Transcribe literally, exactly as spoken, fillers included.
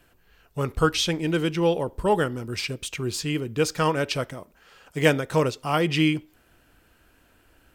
when purchasing individual or program memberships to receive a discount at checkout. Again, that code is I G